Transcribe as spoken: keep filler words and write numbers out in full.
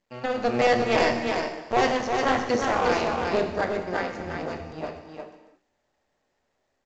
know the man yet. Let us practice on with recognizing when you